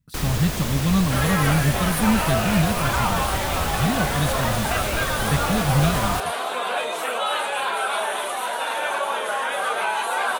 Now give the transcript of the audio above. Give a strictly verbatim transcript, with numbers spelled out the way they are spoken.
ଶହେ ଚଉବନ number room ଭିତରକୁ ମୁଁ କେବେ ହେଲେ ପଶିବି। ଭାରି ଅପରିଷ୍କାର ହେଇଛି, ଦେଖିଲେ ଘୃଣା ଲାଗୁଛି।